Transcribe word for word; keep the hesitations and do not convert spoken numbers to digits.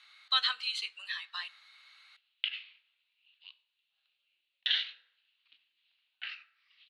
ตอนทำทีสิทธิ์มึงหายไป